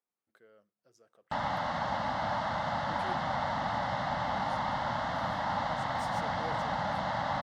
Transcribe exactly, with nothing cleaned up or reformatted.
ezzel kapcsolatban.